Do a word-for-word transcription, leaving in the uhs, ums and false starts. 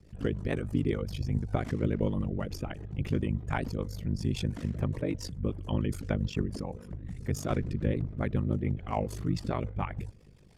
Create better videos using the pack available on our website, including titles, transition, and templates built only for DaVinci Resolve. Get started today by downloading our free starter pack.